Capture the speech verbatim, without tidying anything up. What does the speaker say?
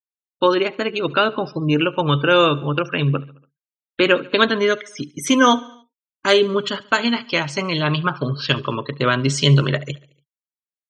podría estar equivocado y confundirlo con otro, con otro framework. Pero tengo entendido que sí. Si no, hay muchas páginas que hacen en la misma función, como que te van diciendo, mira,